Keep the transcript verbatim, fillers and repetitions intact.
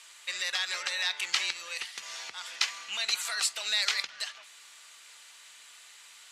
that I know that I can be with. Uh, money first on that Richter.